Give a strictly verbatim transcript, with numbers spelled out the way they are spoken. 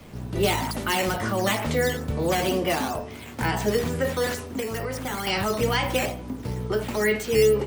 Yes, I am a collector letting go. Uh, so this is the first thing that we're selling. I hope you like it. Look forward to